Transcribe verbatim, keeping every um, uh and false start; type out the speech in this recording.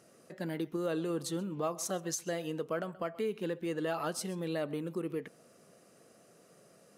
நடிப்பு அல்லு அர்ஜுன் பாக்ஸ் ஆஃபீஸில் இந்த படம் பட்டையை கிளப்பியதில் ஆச்சரியம் இல்லை அப்படின்னு குறிப்பிட்டு